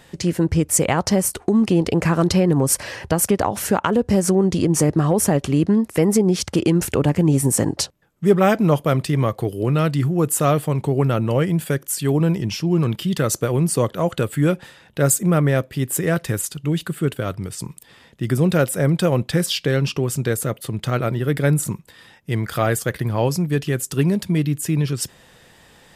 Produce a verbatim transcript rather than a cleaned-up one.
P C R-Test umgehend in Quarantäne muss. Das gilt auch für alle Personen, die im selben Haushalt leben, wenn sie nicht geimpft oder genesen sind. Wir bleiben noch beim Thema Corona. Die hohe Zahl von Corona-Neuinfektionen in Schulen und Kitas bei uns sorgt auch dafür, dass immer mehr P C R-Tests durchgeführt werden müssen. Die Gesundheitsämter und Teststellen stoßen deshalb zum Teil an ihre Grenzen. Im Kreis Recklinghausen wird jetzt dringend medizinisches